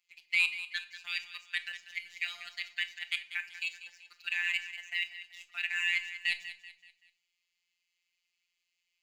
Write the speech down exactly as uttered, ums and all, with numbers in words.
Não são as movimentações religiosas, mas também artistas culturais recebem muitos corais, né?